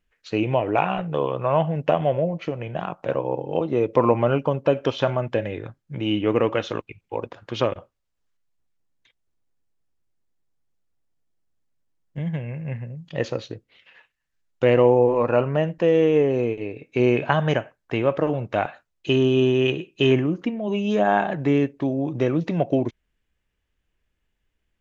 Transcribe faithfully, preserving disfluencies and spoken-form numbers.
Seguimos hablando, no nos juntamos mucho ni nada, pero oye, por lo menos el contacto se ha mantenido y yo creo que eso es lo que importa, tú sabes. Ujú, ujú, es así. Pero realmente, eh, ah, mira, te iba a preguntar, eh, el último día de tu, del último curso,